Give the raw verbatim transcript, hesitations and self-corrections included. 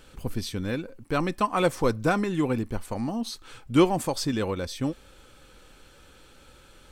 professionnelle permettant à la fois d'améliorer les performances, de renforcer les relations